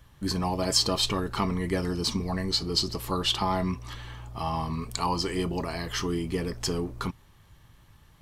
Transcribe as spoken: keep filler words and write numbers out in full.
and all that stuff started coming together this morning. So this is the first time um, I was able to actually get it to come